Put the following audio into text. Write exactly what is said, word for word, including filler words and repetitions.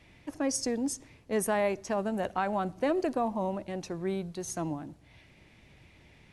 With my students is I tell them that I want them to go home and to read to someone.